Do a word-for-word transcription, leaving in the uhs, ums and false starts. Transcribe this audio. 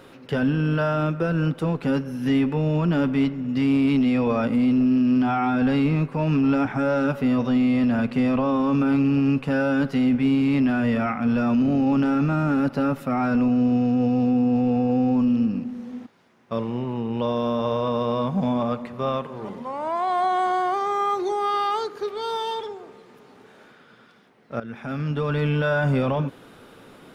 كلا بل تكذبون بالدين وإن عليكم لحافظين كراما كاتبين يعلمون ما تفعلون الله أكبر الله أكبر الحمد لله رب